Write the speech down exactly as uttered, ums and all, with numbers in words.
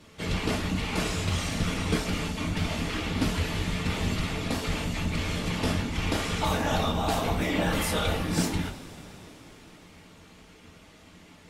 I have all the answers.